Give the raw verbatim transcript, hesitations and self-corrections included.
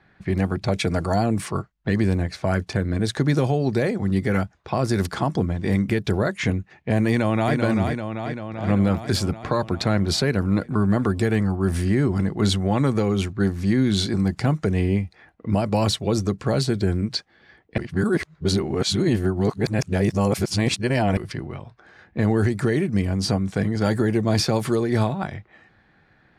if you're never touching the ground for maybe the next five, ten minutes, could be the whole day when you get a positive compliment and get direction. And, you know, and I know, and I know, and I know, and I don't know if this is the proper time to say it. I remember getting a review, and it was one of those reviews in the company. My boss was the president. If you will. And where he graded me on some things, I graded myself really high.